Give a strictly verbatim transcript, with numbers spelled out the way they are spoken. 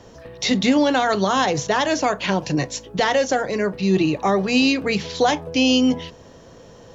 to do in our lives. That is our countenance. That is our inner beauty. Are we reflecting